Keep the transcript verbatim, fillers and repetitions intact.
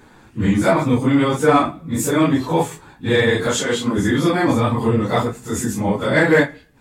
ועם זה אנחנו יכולים לבצע ניסיון לתקוף כאשר יש לנו איזה יוזרניים, אז אנחנו יכולים לקחת את הסיסמאות האלה,